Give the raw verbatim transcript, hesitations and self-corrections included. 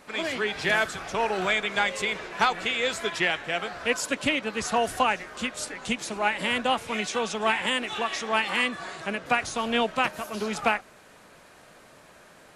Three jabs in total, landing nineteen. How key is the jab, Kevin? It's the key to this whole fight. It keeps it keeps the right hand off. When he throws the right hand, it blocks the right hand, and it backs O'Neal back up onto his back.